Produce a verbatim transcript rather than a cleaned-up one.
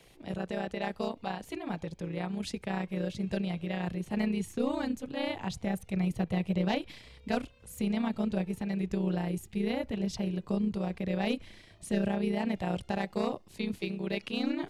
errate baterako, ba, zinema tertulia, musikak edo sintoniak iragarri izanen dizu, entzule, asteazkena izateak ere bai, gaur zinema kontuak izanen ditugula izpide, telesail kontuak ere bai, zebrabidean eta hortarako fin-fin gurekin,